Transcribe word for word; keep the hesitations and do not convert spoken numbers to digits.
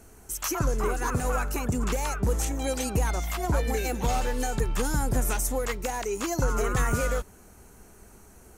Killing it. But I know I can't do that, but you really gotta feel it. I went and bought another gun, cause I swear to God it healing it. And I hit her